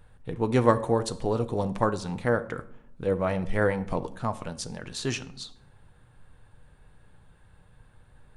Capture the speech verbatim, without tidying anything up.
It will give our courts a political and partisan character, thereby impairing public confidence in their decisions.